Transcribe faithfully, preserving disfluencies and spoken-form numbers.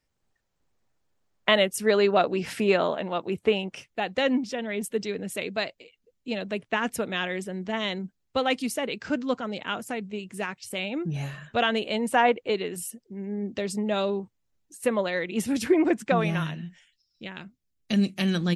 And it's really what we feel and what we think that then generates the do and the say. But, you know, like that's what matters. And then, but like you said, it could look on the outside the exact same. Yeah. But on the inside, it is, there's no similarities between what's going yeah. on. Yeah. And, and like